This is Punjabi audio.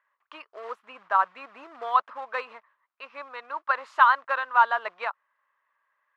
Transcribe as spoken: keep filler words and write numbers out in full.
ਕਿ ਉਸ ਦੀ ਦਾਦੀ ਦੀ ਮੌਤ ਹੋ ਗਈ ਹੈ। ਇਹ ਮੈਨੂੰ ਪਰੇਸ਼ਾਨ ਕਰਨ ਵਾਲਾ ਲੱਗਿਆ।